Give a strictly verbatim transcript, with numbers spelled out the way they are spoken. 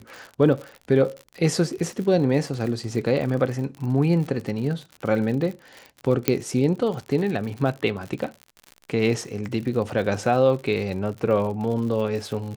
Bueno, pero esos, ese tipo de animes, o sea, los isekai, a mí me parecen muy entretenidos, realmente, porque si bien todos tienen la misma temática, que es el típico fracasado que en otro mundo es un